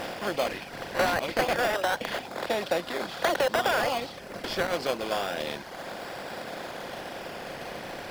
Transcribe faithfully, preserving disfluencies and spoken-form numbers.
Everybody. Right, okay. Thank you very much. Okay, thank you. Thank you, bye-bye. Bye. Sharon's on the line.